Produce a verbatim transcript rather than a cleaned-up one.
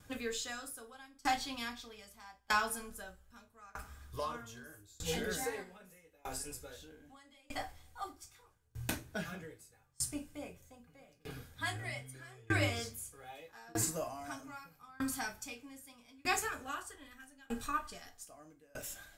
of your show. So what I'm touching actually has had thousands of punk rock. A lot of germs. Sure. Germs. Say one day thousands, but sure. One day that. Oh, come on. Hundreds now. Speak big, think big. Hundreds, hundreds. Right. Of this is the arm. Punk rock arms have taken this thing, and you guys haven't lost it, and it hasn't gotten popped yet. It's the arm of death.